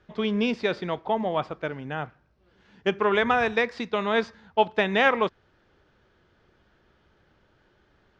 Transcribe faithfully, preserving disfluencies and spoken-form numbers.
tú inicias, sino cómo vas a terminar. El problema del éxito no es obtenerlo,